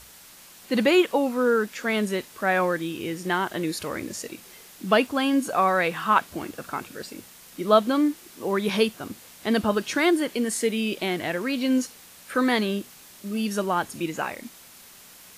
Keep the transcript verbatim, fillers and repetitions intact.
The debate over transit priority is not a new story in the city. Bike lanes are a hot point of controversy. You love them, or you hate them, and the public transit in the city and outer regions, for many, leaves a lot to be desired.